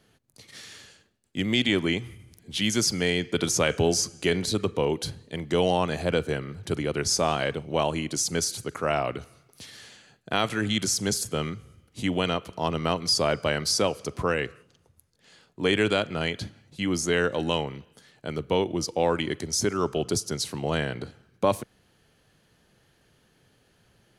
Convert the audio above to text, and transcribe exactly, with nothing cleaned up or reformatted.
Immediately, Jesus made the disciples get into the boat and go on ahead of him to the other side while he dismissed the crowd. After he dismissed them, he went up on a mountainside by himself to pray. Later that night, he was there alone, and the boat was already a considerable distance from land, buffeting